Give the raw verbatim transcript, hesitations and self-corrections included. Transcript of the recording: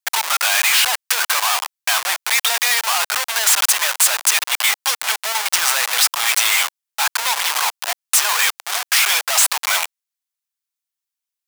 Комментарий Шестакова. Мы предлагаем огромное ассортимент сантехники под любую дизайнерскую идею. Окно в Европу. Делаем лучшее доступным.